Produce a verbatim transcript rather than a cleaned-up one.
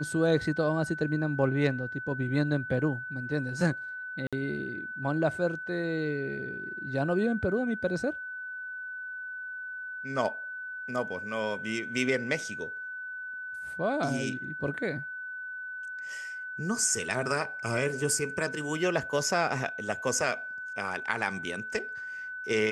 su éxito, aún así terminan volviendo, tipo viviendo en Perú, ¿me entiendes? Y Mon Laferte ya no vive en Perú, a mi parecer. No, no, pues no, vi- vive en México. Fua, Y ¿y por qué? no sé, la verdad, a ver, yo siempre atribuyo las cosas, las cosas al al ambiente.